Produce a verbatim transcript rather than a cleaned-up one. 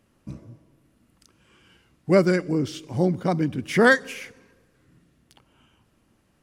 Whether it was homecoming to church,